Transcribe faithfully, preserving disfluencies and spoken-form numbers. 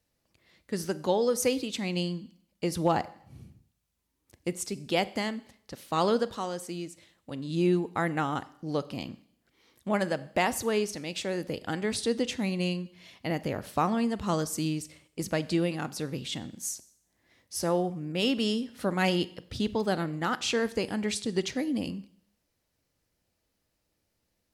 Because the goal of safety training is what? It's to get them to follow the policies when you are not looking. One of the best ways to make sure that they understood the training and that they are following the policies is by doing observations. So maybe for my people that I'm not sure if they understood the training,